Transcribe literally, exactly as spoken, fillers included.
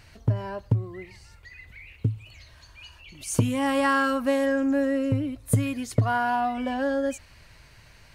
bærbus. Nu siger jeg vel mødt til de spraglede